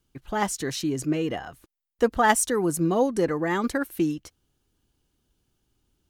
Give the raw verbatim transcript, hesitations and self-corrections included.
plaster she is made of. The plaster was molded around her feet